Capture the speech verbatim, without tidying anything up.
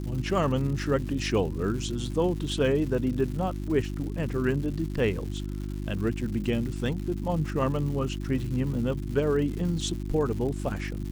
Moncharmin shrugged his shoulders as though to say that he did not wish to enter into details, and Richard began to think that Moncharmin was treating him in a very insupportable fashion.